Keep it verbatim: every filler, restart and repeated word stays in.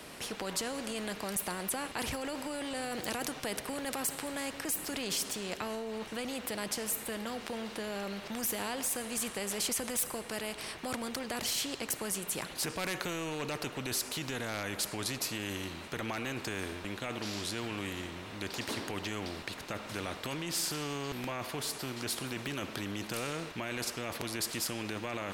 hipogeu din Constanța, arheologul Radu Petcu ne va spune câți turiști au venit în acest nou punct muzeal să viziteze și să descopere mormântul, dar și expoziția. Se pare că odată cu deschiderea expoziției permanente din cadrul muzeului de tip hipogeu pictat de la Tomis, a fost destul de bine primită, mai ales că a fost deschisă undeva la